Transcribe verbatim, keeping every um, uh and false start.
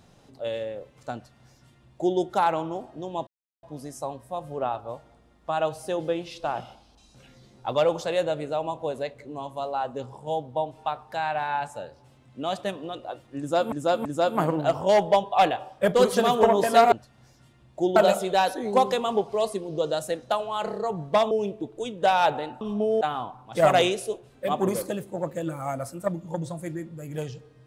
eh, portanto, colocaram-no numa posição favorável para o seu bem-estar. Agora eu gostaria de avisar uma coisa, é que não vai lá de roubam pra caraças. Nós temos, nós, eles, eles, eles, eles roubam, olha, é todos os mambos no centro da cidade, sim. Qualquer mambo próximo do da sempre estão a roubar muito, cuidado, hein? Não, mas é, para isso... É por isso que ele ficou com aquela ala, você não sabe que roubos são feitos da igreja?